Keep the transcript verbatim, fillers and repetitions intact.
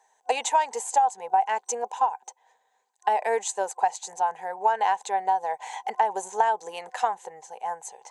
Are you trying to startle me by acting a part? I urged those questions on her, one after another, and I was loudly and confidently answered.